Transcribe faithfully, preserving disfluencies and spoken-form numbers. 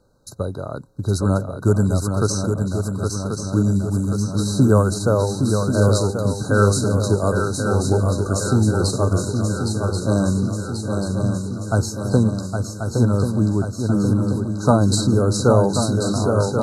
by God, because we're not good enough Christians. We, we see ourselves as a comparison to others, or what we perceive as others. And, and I think, you know, if we would try and see ourselves